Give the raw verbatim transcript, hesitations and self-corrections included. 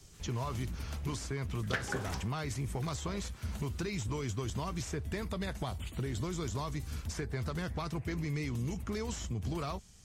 nove no centro da cidade. Mais informações no três dois dois nove, sete zero seis quatro, três dois dois nove, sete zero seis quatro ou pelo e-mail núcleos, no plural,